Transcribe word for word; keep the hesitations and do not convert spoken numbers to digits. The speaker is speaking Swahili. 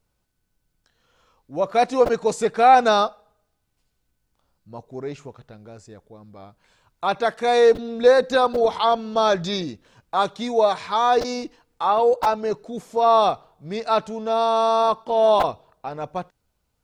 Wakati wamekosekana, Makureish wakatangaza ya kwamba atakayemleta Muhammadi akiwa hai au amekufa mi'atu naqa anapata